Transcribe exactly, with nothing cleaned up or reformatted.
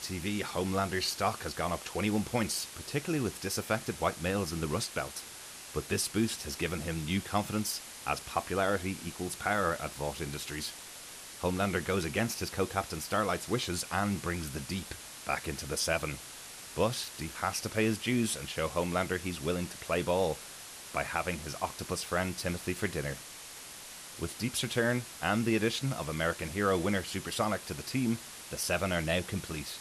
T V Homelander's stock has gone up twenty-one points, particularly with disaffected white males in the Rust Belt. But this boost has given him new confidence, as popularity equals power at Vought Industries. Homelander goes against his co-captain Starlight's wishes and brings the Deep back into the Seven. But Deep has to pay his dues and show Homelander he's willing to play ball by having his octopus friend Timothy for dinner. With Deep's return and the addition of American hero winner Supersonic to the team, the Seven are now complete.